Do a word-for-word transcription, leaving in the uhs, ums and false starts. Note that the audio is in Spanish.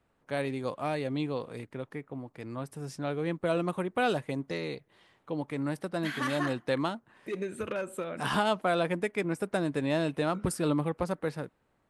cara y digo, ay, amigo, eh, creo que como que no estás haciendo algo bien, pero a lo mejor y para la gente como que no está tan entendida en el tema, Tienes razón. ajá, para la gente que no está tan entendida en el tema, pues a lo mejor pasa